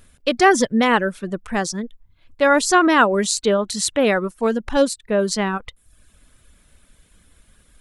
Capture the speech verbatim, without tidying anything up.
It doesn't matter for the present. There are some hours still to spare before the post goes out.